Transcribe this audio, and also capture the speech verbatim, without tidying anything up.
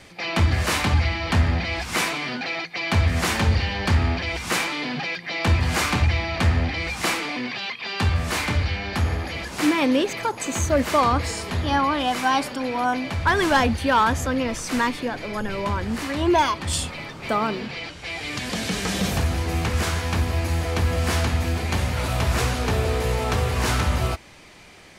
Man, these cuts are so fast. Yeah, whatever, I still won. Only by just, I'm gonna smash you at the one oh one. Rematch. Done.